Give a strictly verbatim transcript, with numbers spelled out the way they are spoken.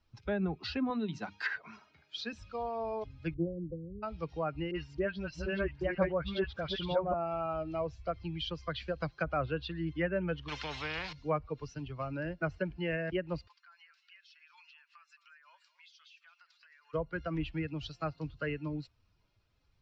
Twenu Szymon Lizak. Wszystko wygląda dokładnie, jest zbieżne z tym, jaka była ścieżka Szymona na ostatnich Mistrzostwach Świata w Katarze, czyli jeden mecz grupowy, gładko posędziowany, następnie jedno spotkanie w pierwszej rundzie fazy play-off Mistrzostw Świata, tutaj Europy, tam mieliśmy jedną szesnastą, tutaj jedną ósmą.